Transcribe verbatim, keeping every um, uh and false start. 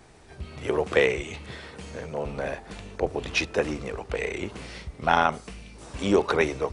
di europei, non proprio di cittadini europei, ma io credo